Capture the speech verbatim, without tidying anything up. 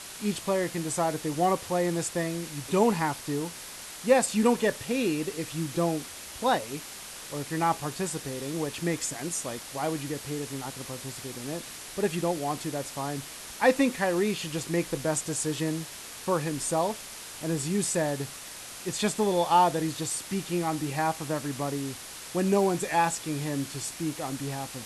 Each player can decide if they want to play in this thing. You don't have to. Yes, you don't get paid if you don't play, or if you're not participating, which makes sense. Like, why would you get paid if you're not going to participate in it? But if you don't want to, that's fine. I think Kyrie should just make the best decision for himself. And as you said, it's just a little odd that he's just speaking on behalf of everybody when no one's asking him to speak on behalf of